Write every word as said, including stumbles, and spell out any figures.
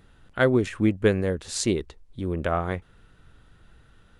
I wish we'd been there to see it, you and I.